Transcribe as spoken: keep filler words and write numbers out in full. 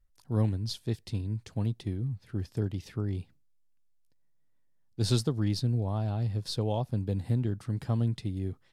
Romans fifteen twenty-two through thirty-three. This is the reason why I have so often been hindered from coming to you,